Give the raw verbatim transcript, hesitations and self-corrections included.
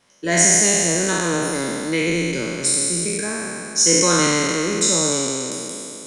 La existencia de una población negrito específica se pone en mucho